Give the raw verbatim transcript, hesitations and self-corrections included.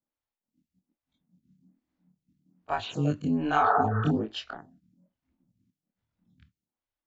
Пошла ты нахуй, дурочка.